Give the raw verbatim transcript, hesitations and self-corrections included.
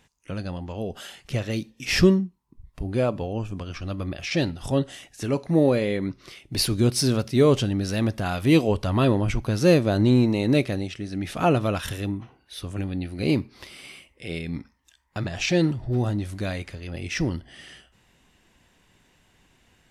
לא לגמרי ברור, כי הרי עישון פוגע בראש ובראשונה במעשן, נכון? זה לא כמו אה, בסוגיות סביבתיות שאני מזהם את האוויר או את המים או משהו כזה, ואני נהנה כי אני יש לי איזה מפעל, אבל אחרים סובלים ונפגעים. אה, המעשן הוא הנפגע העיקרי מהעישון.